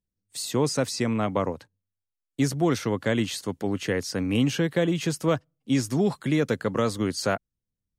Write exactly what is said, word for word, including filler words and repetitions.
Все совсем наоборот. Из большего количества получается меньшее количество, из двух клеток образуется